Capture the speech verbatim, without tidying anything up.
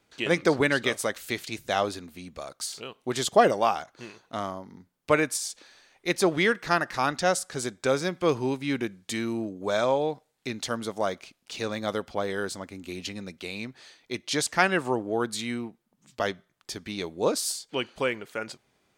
I think the winner gets like fifty thousand V-Bucks, oh. which is quite a lot. Hmm. Um, but it's it's a weird kind of contest because it doesn't behoove you to do well in terms of like killing other players and like engaging in the game. It just kind of rewards you by to be a wuss. Like playing defensive.